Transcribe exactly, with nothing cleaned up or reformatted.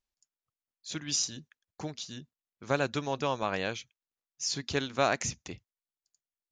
Celui-ci, conquis, va la demander en mariage, ce qu'elle va accepter.